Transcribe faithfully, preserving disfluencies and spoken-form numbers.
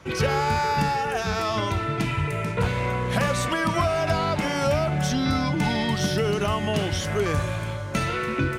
Child, ask me what I'll be up to, said I'm gonna spend